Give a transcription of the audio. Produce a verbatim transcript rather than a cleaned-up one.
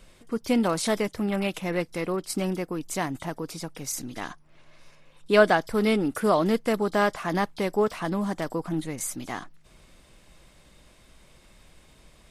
푸틴 러시아 대통령의 계획대로 진행되고 있지 않다고 지적했습니다. 이어 나토는 그 어느 때보다 단합되고 단호하다고 강조했습니다.